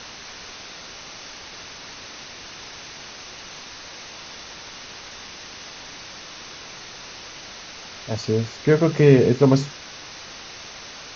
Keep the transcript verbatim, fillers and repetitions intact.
Así es. Creo, creo que es lo más